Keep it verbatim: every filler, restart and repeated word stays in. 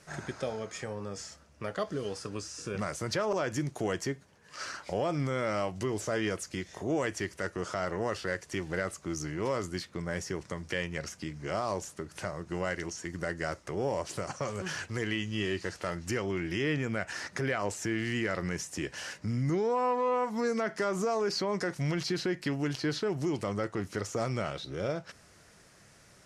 Капитал вообще у нас накапливался в СССР? Да, сначала один котик. Он э, был советский котик, такой хороший, октябрятскую звездочку носил, там пионерский галстук, там говорил всегда готов, там, на линейках там делу Ленина клялся в верности. Но блин, оказалось, что он как в «Мальчишеке в мальчише» был там такой персонаж, да?